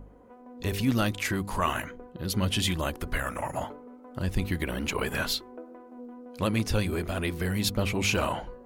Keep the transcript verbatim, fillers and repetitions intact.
If you like true crime as much as you like the paranormal, I think you're going to enjoy this. Let me tell you about a very special show